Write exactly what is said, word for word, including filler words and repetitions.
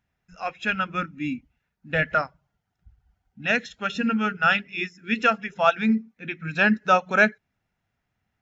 Option number B, data. Next, question number nine is, which of the following represents the correct